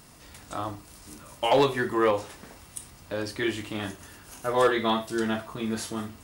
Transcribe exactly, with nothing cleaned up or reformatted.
Um, all of your grill as good as you can. I've already gone through and I've cleaned this one